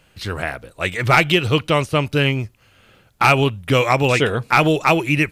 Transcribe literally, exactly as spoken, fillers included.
It's your habit. Like if I get hooked on something, I will go. I will like. Sure. I will. I will eat it